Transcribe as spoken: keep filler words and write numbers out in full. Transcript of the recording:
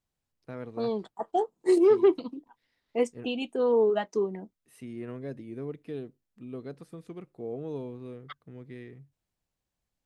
la verdad. ¿Un gato? Sí. Er- Espíritu gatuno. Sí, era un gatito porque los gatos son súper cómodos, o sea, como que